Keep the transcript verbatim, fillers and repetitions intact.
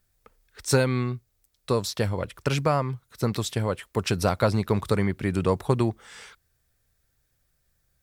Chcem to vzťahovať k tržbám, chcem to vzťahovať k počet zákazníkom, ktorí mi prídu do obchodu,